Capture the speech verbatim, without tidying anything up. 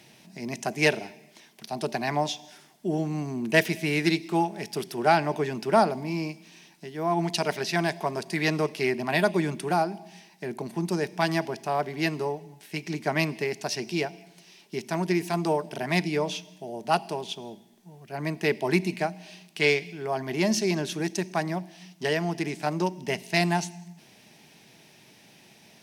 en esta tierra. Por tanto, tenemos un déficit hídrico estructural, no coyuntural. A mí, yo hago muchas reflexiones cuando estoy viendo que de manera coyuntural el conjunto de España pues, está viviendo cíclicamente esta sequía y están utilizando remedios o datos o, o realmente políticas que los almerienses y en el sureste español ya llevamos utilizando decenas